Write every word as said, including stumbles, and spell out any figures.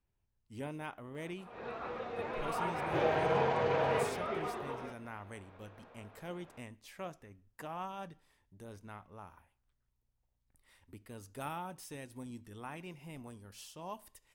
you're not ready, the person is not ready, the circumstances are not ready, but be encouraged and trust that God does not lie. Because God says when you delight in him, when you're soft